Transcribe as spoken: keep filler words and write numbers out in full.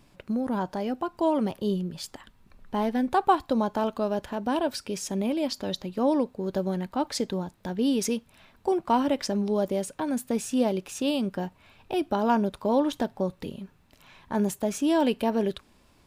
murhata jopa kolme ihmistä. Päivän tapahtumat alkoivat Habarovskissa neljästoista joulukuuta vuonna kaksituhattaviisi, kun kahdeksanvuotias Anastasia Alekseenko ei palannut koulusta kotiin. Anastasia oli kävellyt